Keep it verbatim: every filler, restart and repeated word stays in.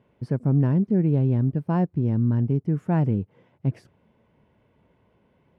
are from nine thirty a m to five p m Monday through Friday. Ex-